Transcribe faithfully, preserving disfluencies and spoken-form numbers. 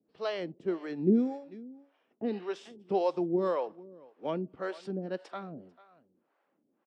plan to renew and restore the world, one person at a time.